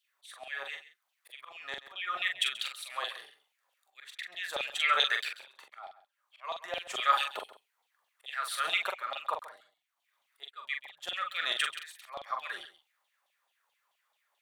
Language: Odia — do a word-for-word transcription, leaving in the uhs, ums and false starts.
ସମୟରେ ଏବଂ ନେପୋଲିଓନିକ୍ ଯୁଦ୍ଧ ସମୟରେ ୱେଷ୍ଟଇଣ୍ଡିଜ୍ ଅଞ୍ଚଳରେ ଦେଖାଯାଉଥିବା ହଳଦିଆ ଜ୍ୱର ହେତୁ ଏହା ସୈନିକମାନଙ୍କ ପାଇଁ ଏକ ବିପଜ୍ଜନକ ନିଯୁକ୍ତି ସ୍ଥଳ ଭାବରେ